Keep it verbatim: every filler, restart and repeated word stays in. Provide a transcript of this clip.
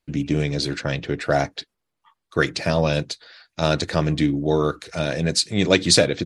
be doing as they're trying to attract great talent uh, to come and do work. Uh, and it's, like you said, if